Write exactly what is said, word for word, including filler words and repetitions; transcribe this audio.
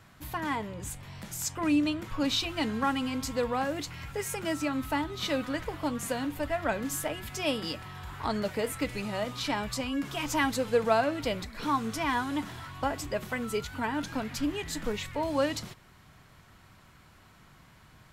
Fans. Screaming, pushing and running into the road, the singer's young fans showed little concern for their own safety. Onlookers could be heard shouting, "Get out of the road" and "Calm down," but the frenzied crowd continued to push forward,